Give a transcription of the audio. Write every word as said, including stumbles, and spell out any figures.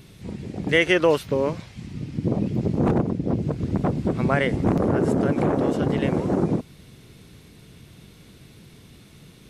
देखिए दोस्तों, हमारे राजस्थान के दौसा जिले में